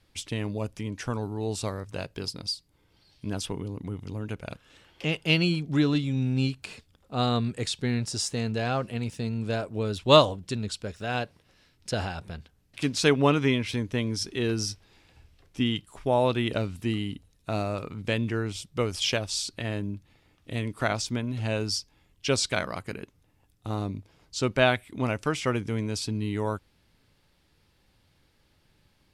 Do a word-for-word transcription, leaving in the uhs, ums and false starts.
understand what the internal rules are of that business. And that's what we, we've learned about. A- any really unique um, experiences stand out? Anything that was, well, didn't expect that to happen? I can say one of the interesting things is the quality of the uh, vendors, both chefs and and craftsmen, has just skyrocketed. Um, so back when I first started doing this in New York,